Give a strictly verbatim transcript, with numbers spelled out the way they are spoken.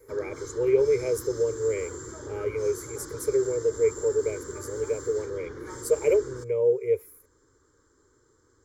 Rodgers. Well, he only has the one ring. Uh, you know, he's, he's considered one of the great quarterbacks, but he's only got the one ring. So I don't know if